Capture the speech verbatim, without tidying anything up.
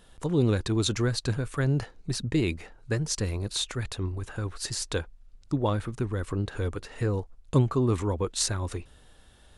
The following letter was addressed to her friend Miss Bigg, then staying at Streatham with her sister, the wife of the Reverend Herbert Hill, uncle of Robert Southey.